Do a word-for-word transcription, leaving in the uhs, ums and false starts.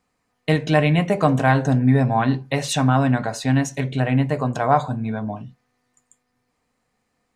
El clarinete contralto en mi bemol es llamado en ocasiones el clarinete contrabajo en mi bemol.